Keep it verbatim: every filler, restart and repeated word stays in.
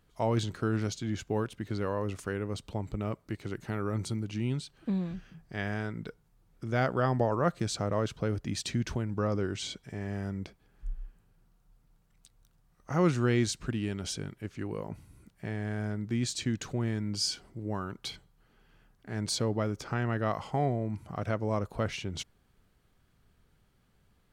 always encouraged us to do sports because they were always afraid of us plumping up because it kind of runs in the genes. Mm-hmm. And that round ball ruckus, I'd always play with these two twin brothers, and I was raised pretty innocent, if you will, and these two twins weren't. And so by the time I got home, I'd have a lot of questions.